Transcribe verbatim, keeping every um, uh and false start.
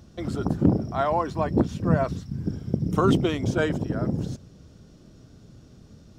Things that I always like to stress, first being safety. I've